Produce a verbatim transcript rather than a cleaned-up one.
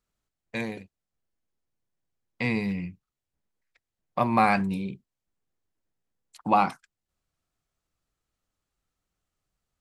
เออเออประมาณนี้ว่า